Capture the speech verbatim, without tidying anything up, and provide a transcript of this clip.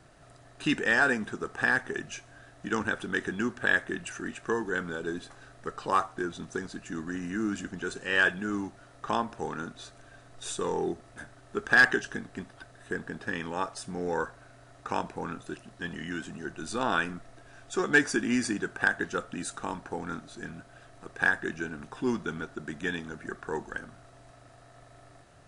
keep adding to the package. You don't have to make a new package for each program. That is, the clock divs and things that you reuse, you can just add new components. So the package can, can, can contain lots more components that, than you use in your design. So it makes it easy to package up these components in a package and include them at the beginning of your program.